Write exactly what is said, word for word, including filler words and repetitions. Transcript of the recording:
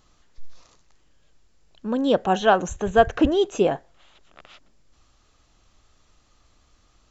мне пожалуйста заткните